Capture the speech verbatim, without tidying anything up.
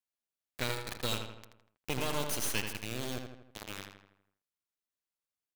как-то побороться с этим. Ну,